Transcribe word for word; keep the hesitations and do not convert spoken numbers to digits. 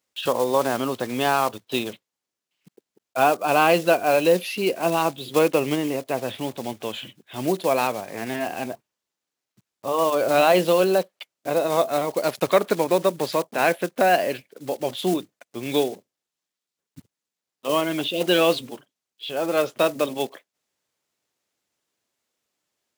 إن شاء الله نعمله تجميعة بتطير. أب أنا عايز أنا نفسي ألعب Spider Man اللي هي بتاعة ألفين وتمنتاشر هاموت وألعبها، يعني أنا أنا آه، أنا عايز أقول لك أنا أنا أنا ك افتكرت الموضوع ده اتبسطت، عارف أنت ارت ب مبسوط من جوّه. اللي هو أنا مش قادر أصبر، مش قادر أستنى لبُكرة.